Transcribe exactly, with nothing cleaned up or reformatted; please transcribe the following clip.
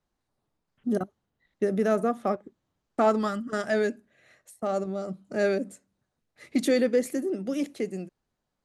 Ya, bi biraz daha farklı. Sarman, ha, evet. Sarman, evet. Hiç öyle besledin mi? Bu ilk kedindi.